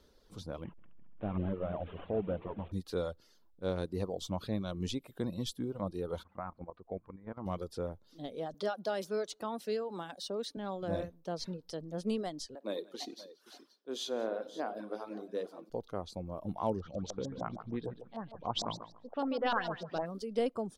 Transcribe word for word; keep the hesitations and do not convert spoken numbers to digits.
versnelling. Daarom hebben wij onze schoolband ook nog niet... Uh, uh, die hebben ons nog geen uh, muziek kunnen insturen, want die hebben gevraagd om wat te componeren. Maar dat, uh... nee, ja, di- Diverge kan veel, maar zo snel, uh, nee. dat, is niet, uh, dat is niet menselijk. Nee, precies. Nee, precies. Dus uh, ja, en we hadden een idee van een podcast om, uh, om ouders ondersteuning aan te bieden. Ja. Op afstand. Hoe kwam je daar eigenlijk bij? Want het idee komt